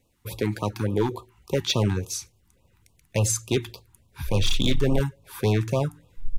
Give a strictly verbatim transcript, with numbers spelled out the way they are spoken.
auf den Katalog der Channels. Es gibt verschiedene Filter,